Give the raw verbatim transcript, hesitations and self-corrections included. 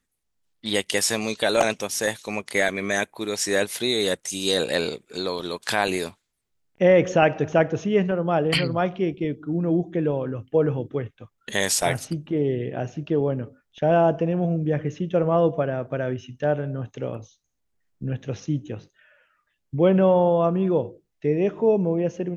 Y aquí hace muy calor, entonces como que a mí me da curiosidad el frío y a ti el, el, lo, lo cálido. Exacto, exacto. Sí, es normal, es normal que, que- que uno busque lo- los polos opuestos. Exacto. Así que, así que bueno, ya tenemos un viajecito armado para, para visitar nuestros, nuestros sitios. Bueno, amigo, te dejo, me voy a hacer